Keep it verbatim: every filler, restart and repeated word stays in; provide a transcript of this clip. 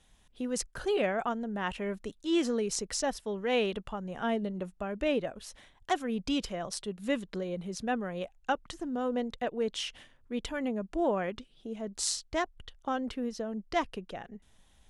He was clear on the matter of the easily successful raid upon the island of Barbados. Every detail stood vividly in his memory, up to the moment at which, returning aboard, he had stepped onto his own deck again.